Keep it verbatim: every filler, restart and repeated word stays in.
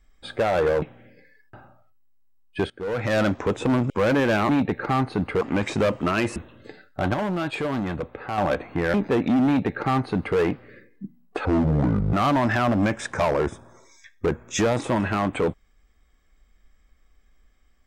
sky. Just go ahead and put some, spread it out. You need to concentrate, mix it up nice. I know I'm not showing you the palette here. I think that you need to concentrate not on how to mix colors, but just on how to